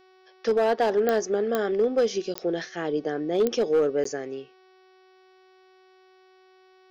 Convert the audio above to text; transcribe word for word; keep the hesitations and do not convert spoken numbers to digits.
تو باید الان از من ممنون باشی که خونه خریدم، نه اینکه غر بزنی.